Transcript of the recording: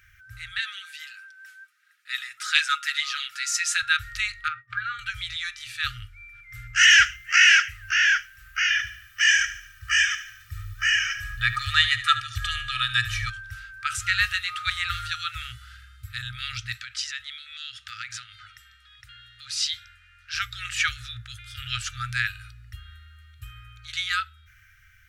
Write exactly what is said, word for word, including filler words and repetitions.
Et même en ville. Elle est très intelligente et sait s'adapter à plein de milieux différents. La corneille est importante dans la nature parce qu'elle aide à nettoyer l'environnement. Elle mange des petits animaux morts par exemple. Aussi, je compte sur vous pour prendre soin d'elle. Il y a